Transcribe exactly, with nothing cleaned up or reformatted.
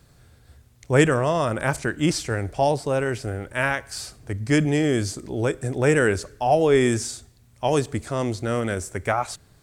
Later on, after Easter, in Paul's letters and in Acts, the good news later is always, always becomes known as the gospel.